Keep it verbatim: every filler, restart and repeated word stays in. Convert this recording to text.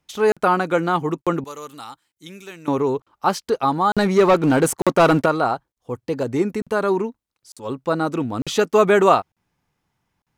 ಆಶ್ರಯ ತಾಣಗಳ್ನ ಹುಡುಕ್ಕೊಂಡ್ ಬರೋರ್ನ ಇಂಗ್ಲೆಂಡ್ನೋರು ಅಷ್ಟ್ ಅಮಾನವೀಯವಾಗ್ ನಡ್ಸ್ಕೊತಾರಂತಲ್ಲ, ಹೊಟ್ಟೆಗ್ ಅದೇನ್ ತಿಂತಾರವ್ರು? ಸ್ವಲ್ಪನಾದ್ರೂ ಮನುಷ್ಯತ್ವ ಬೇಡ್ವಾ?